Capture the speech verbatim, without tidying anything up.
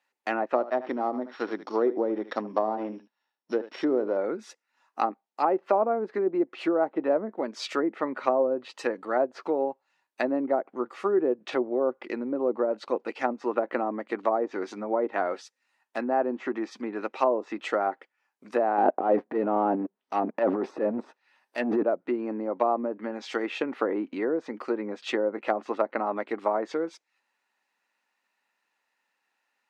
And I thought economics was a great way to combine the two of those. Um, I thought I was going to be a pure academic, went straight from college to grad school, and then got recruited to work in the middle of grad school at the Council of Economic Advisors in the White House. And that introduced me to the policy track that I've been on um, ever since. Ended up being in the Obama administration for eight years, including as chair of the Council of Economic Advisors.